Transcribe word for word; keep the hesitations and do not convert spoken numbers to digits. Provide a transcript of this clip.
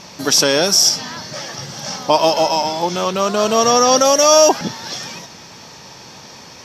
Amber says. Oh, oh, oh, oh, no, no, no, no, no, no, no, no.